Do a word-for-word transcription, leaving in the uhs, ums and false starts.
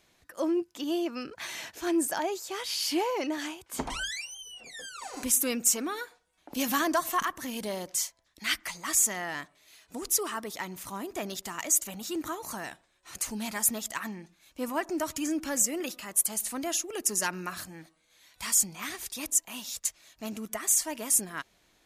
umgeben von solcher Schönheit. Bist du im Zimmer? Wir waren doch verabredet. Na klasse. Wozu habe ich einen Freund, der nicht da ist, wenn ich ihn brauche? Tu mir das nicht an. Wir wollten doch diesen Persönlichkeitstest von der Schule zusammen machen. Das nervt jetzt echt, wenn du das vergessen hast.